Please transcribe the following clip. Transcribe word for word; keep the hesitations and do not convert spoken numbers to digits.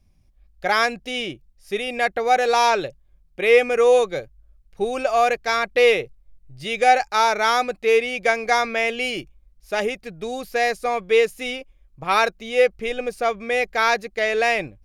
क्रान्ति, श्री नटवरलाल, प्रेम रोग, फूल और काँटे, जिगर आ राम तेरी गंगा मैली सहित दू सय सँ बेसी भारतीय फिल्मसबमे काज कयलनि।